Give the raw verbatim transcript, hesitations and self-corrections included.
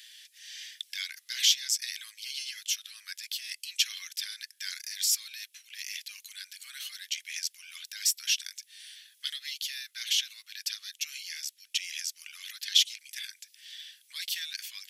در بخشی از اعلامیه یاد شده آمده که این چهار تن در ارسال پول اهدا کنندگان خارجی به حزب الله دست داشتند. منابعی که بخش قابل توجهی از بودجه حزب الله را تشکیل می‌دهند. مایکل فالک